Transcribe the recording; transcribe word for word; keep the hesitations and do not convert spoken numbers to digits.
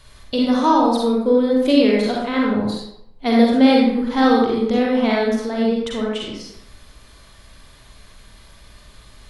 In the halls were golden figures of animals, and of men who held in their hands lighted torches.